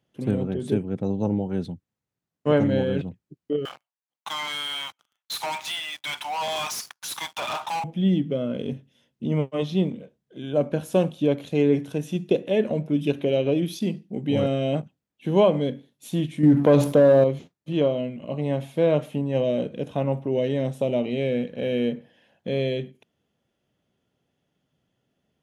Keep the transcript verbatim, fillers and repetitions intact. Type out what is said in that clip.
Tout le C'est monde te vrai, c'est vrai, tu as totalement raison. Ouais, Totalement mais je raison. trouve que que ce qu'on dit de toi, ce ce que tu as accompli, ben, et imagine, la personne qui a créé l'électricité, elle, on peut dire qu'elle a réussi ou Ouais, bien tu vois? Mais si tu passes ta vie à n à rien faire, finir à être un employé, un salarié et et